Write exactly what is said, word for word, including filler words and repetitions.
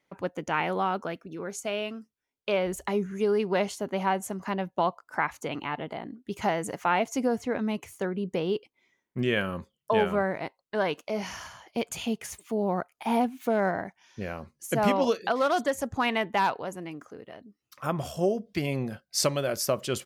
with the dialogue, like you were saying, is I really wish that they had some kind of bulk crafting added in, because if I have to go through and make thirty bait yeah over yeah. like ugh, it takes forever. Yeah. So and people, a little disappointed that wasn't included. I'm hoping some of that stuff just